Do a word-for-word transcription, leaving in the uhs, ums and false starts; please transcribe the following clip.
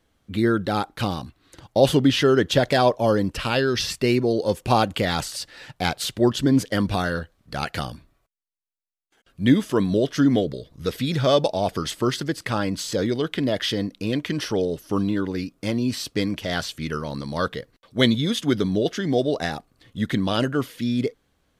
gear dot com. Also be sure to check out our entire stable of podcasts at sportsmans empire dot com. New from Moultrie Mobile, the Feed Hub offers first-of-its-kind cellular connection and control for nearly any spin cast feeder on the market. When used with the Moultrie Mobile app, you can monitor feed